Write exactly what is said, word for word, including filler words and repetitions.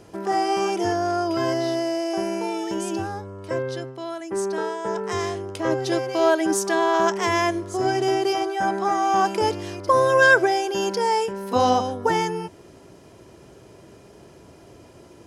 fade away. Catch a falling star and catch a falling star and put it in your pocket for a rainy day. For when